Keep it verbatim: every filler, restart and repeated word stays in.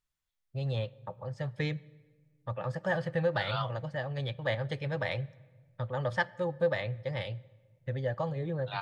Nghe nhạc, học ông xem phim, hoặc là ông sẽ có thể ông xem phim với Được bạn, hoặc không? là có thể ông nghe nhạc với bạn, ông chơi game với bạn, hoặc là ông đọc sách với với bạn chẳng hạn. Thì bây giờ có người yếu với người